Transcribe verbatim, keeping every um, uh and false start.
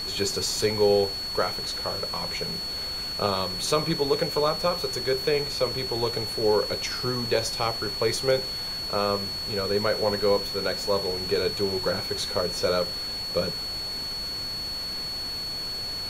It's just a single graphics card option. Um, some people looking for laptops, that's a good thing. Some people looking for a true desktop replacement, um, you know, they might want to go up to the next level and get a dual graphics card setup. But